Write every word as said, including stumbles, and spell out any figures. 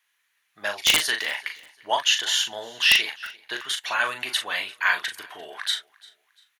Melchizedek watched a small ship that was ploughing its way out of the port.